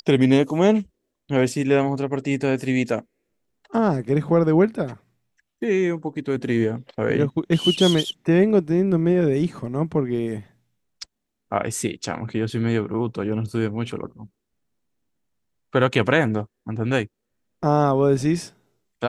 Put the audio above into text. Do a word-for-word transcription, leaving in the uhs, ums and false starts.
Terminé de comer. A ver si le damos otra partidita de trivita. Ah, ¿querés jugar de vuelta? Sí, un poquito de trivia, Pero ¿sabéis? escu- escúchame, te vengo teniendo medio de hijo, ¿no? Porque, Ay, sí, chamo, que yo soy medio bruto, yo no estudio mucho, loco. Pero aquí aprendo, ¿entendéis? ah, vos decís,